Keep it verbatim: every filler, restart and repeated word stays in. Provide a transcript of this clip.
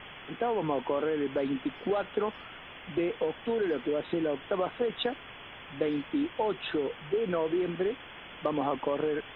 Vamos a correr el veinticuatro de octubre, lo que va a ser la octava fecha. veintiocho de noviembre vamos a correr